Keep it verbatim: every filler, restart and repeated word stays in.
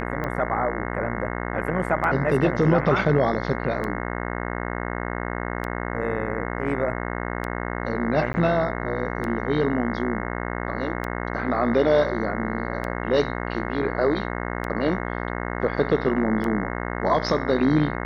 ألفين وسبعة والكلام ده. ألفين وسبعة انت الناس جبت كانت النقطة لامعة. الحلوة على فكرة قوي، آه، ايه بقى؟ ان يعني احنا آه، اللي هي المنظومة. تمام، احنا عندنا يعني لاج كبير قوي. تمام، في حتة المنظومة، وابسط دليل